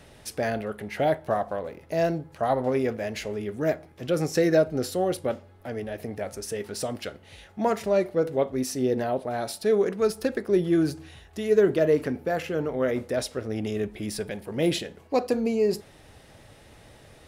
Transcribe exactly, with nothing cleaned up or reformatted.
expand or contract properly, and probably eventually rip. It doesn't say that in the source, but I mean, I think that's a safe assumption. Much like with what we see in Outlast two, it was typically used to either get a confession or a desperately needed piece of information. What to me is